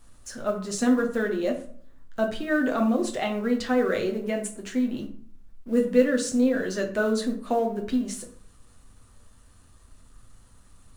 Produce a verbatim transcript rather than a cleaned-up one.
of December thirtieth appeared a most angry tirade against the treaty, with bitter sneers at those who called the peace